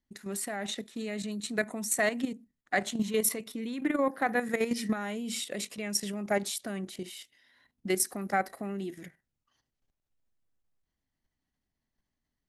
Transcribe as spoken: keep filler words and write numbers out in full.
Você acha que a gente ainda consegue atingir esse equilíbrio ou cada vez mais as crianças vão estar distantes desse contato com o livro?